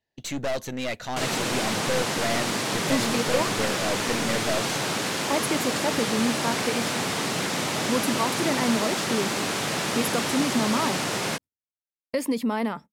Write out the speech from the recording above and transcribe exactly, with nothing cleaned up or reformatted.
Two belts and the Iconics will be on both brands. Versteht er? Als wir zur Treppe gingen, fragte ich, wozu brauchst du denn einen Rollstuhl? Die ist doch ziemlich normal. Ist nicht meiner.